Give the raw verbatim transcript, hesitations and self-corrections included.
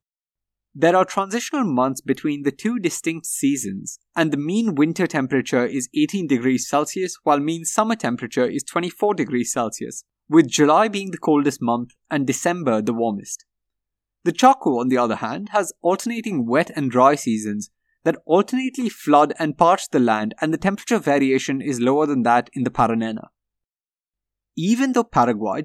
There are transitional months between the two distinct seasons, and the mean winter temperature is eighteen degrees Celsius while mean summer temperature is twenty-four degrees Celsius, with July being the coldest month and December the warmest. The Chaco, on the other hand, has alternating wet and dry seasons that alternately flood and parch the land, and the temperature variation is lower than that in the Paranena. Even though Paraguay